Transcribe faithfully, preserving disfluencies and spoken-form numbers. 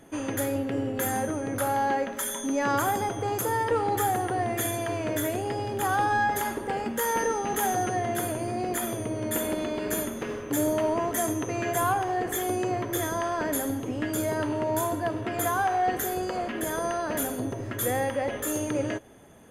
ஜகத்தினில்